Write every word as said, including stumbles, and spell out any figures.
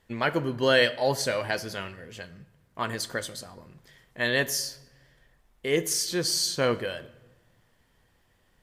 Michael Bublé also has his own version on his Christmas album. And it's it's just so good.